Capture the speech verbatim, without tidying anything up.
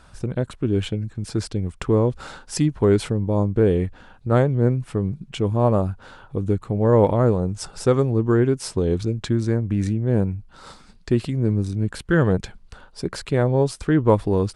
with an expedition consisting of twelve sepoys from Bombay, nine men from Johanna of the Comoro Islands, seven liberated slaves, and two Zambezi men, taking them as an experiment. Six camels, three buffaloes,